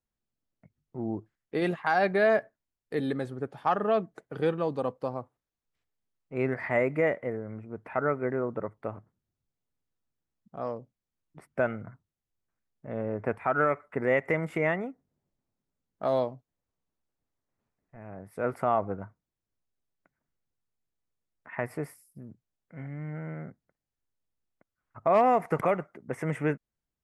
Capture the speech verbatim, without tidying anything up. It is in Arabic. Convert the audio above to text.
وايه الحاجة اللي مش بتتحرك غير لو ضربتها؟ ايه الحاجة اللي مش بتتحرك غير لو ضربتها؟ اه. استنى. اه تتحرك لا تمشي يعني. اه. اه سؤال صعب ده. حاسس. مم، اه افتكرت بس مش بت...